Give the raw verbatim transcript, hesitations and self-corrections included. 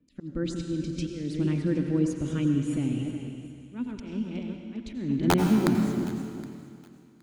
from bursting into tears when I heard a voice behind me say, "Rough day." I turned, and there he was.